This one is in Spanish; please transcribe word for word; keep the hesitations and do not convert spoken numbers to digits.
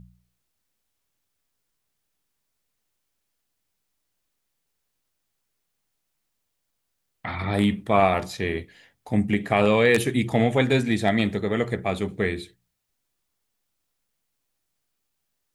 Ay, parce, complicado eso. ¿Y cómo fue el deslizamiento? ¿Qué fue lo que pasó, pues?